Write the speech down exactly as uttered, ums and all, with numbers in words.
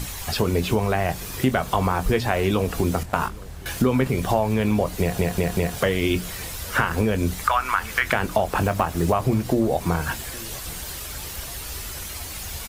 ชนในช่วงแรกที่แบบเอามาเพื่อใช้ลงทุนต่างๆรวมไปถึงพอเงินหมดเนี่ยเนี่ยเนี่ยเนี่ยไปหาเงินก้อนใหม่ด้วยการออกพันธบัตรหรือว่าหุ้นกู้ออกมา